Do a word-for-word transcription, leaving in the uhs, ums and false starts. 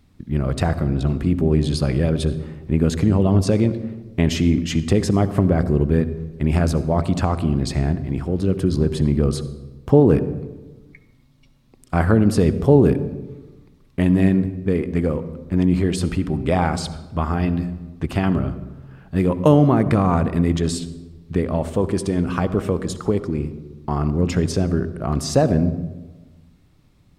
you know, attack on his own people. He's just like, yeah, it's just, and he goes, can you hold on one second? And she, she takes the microphone back a little bit, and he has a walkie-talkie in his hand, and he holds it up to his lips, and he goes, pull it. I heard him say, pull it. And then they, they go, and then you hear some people gasp behind the camera, and they go, oh my God. And they just, they all focused in, hyper-focused quickly on World Trade Center, on seven,